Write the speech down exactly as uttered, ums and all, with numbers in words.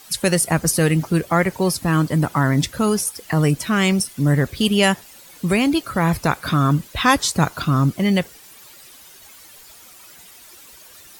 for this episode include articles found in the Orange Coast, L A Times, Murderpedia, randy craft dot com, patch dot com, and an